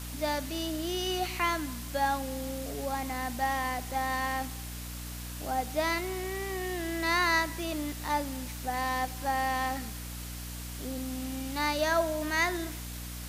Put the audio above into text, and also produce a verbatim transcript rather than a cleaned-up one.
به حبا ونباتا وجنات ألفافا إن يوم